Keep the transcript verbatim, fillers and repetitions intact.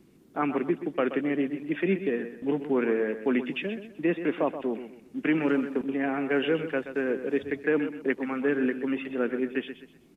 Am vorbit cu partenerii din diferite grupuri politice despre faptul, în primul rând, că ne angajăm ca să respectăm recomandările Comisiei de la Veneția